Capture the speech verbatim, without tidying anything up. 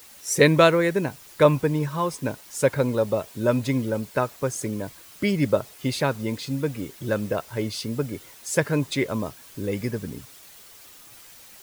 ꯁꯦꯟꯕꯥꯔꯣꯏ ꯑꯗꯨꯅ ꯀꯝꯄꯅꯤ ꯍꯥꯎꯁꯅ ꯁꯛꯈꯪꯂꯕ ꯂꯝꯖꯤꯡ ꯂꯝꯇꯥꯛꯄꯁꯤꯡꯅ ꯄꯤꯔꯤꯕ ꯍꯤꯁꯥꯚ ꯌꯦꯡꯁꯤꯟꯕꯒꯤ ꯂꯝꯗ ꯍꯩꯁꯤꯡꯕꯒꯤ ꯁꯛꯈꯪꯆꯦ ꯑꯃ ꯂꯩꯒꯗꯕꯅꯤ꯫